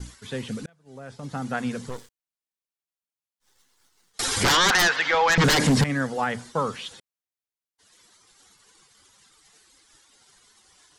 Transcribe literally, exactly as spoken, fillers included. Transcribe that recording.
conversation. But nevertheless, sometimes I need to put God has to go into that container of life first.